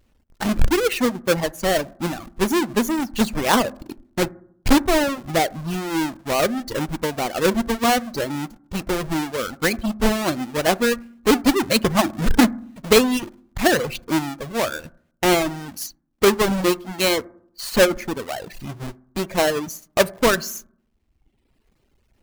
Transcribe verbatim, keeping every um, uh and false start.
I'm pretty sure that they had said, you know, this is this is just reality. Like, people that you loved and people that other people loved and people who were great people and whatever, they didn't make it home. They perished in the war. And they were making it so true to life. Mm-hmm. Because, of course,